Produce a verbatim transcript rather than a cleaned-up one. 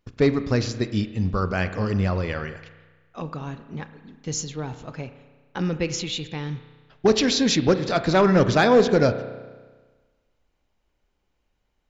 Favorite places to eat in Burbank or in the L A area? Oh God, no, this is rough. Okay, I'm a big sushi fan. What's your sushi? What? Because I want to know. Because I always go to